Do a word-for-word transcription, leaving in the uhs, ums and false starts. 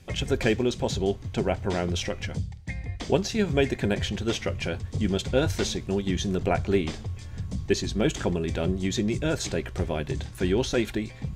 much of the cable as possible to wrap around the structure. Once you have made the connection to the structure, you must earth the signal using the black lead. This is most commonly done using the earth stake provided. For your safety,